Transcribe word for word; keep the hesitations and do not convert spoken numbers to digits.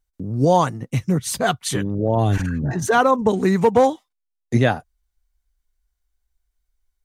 one interception. One. Is that unbelievable? Yeah.